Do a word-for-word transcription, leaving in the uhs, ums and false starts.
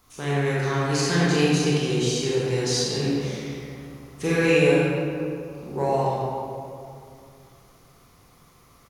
Flannery O'Connor. He's kind of James Dickey-ish too, I guess, and very uh, raw.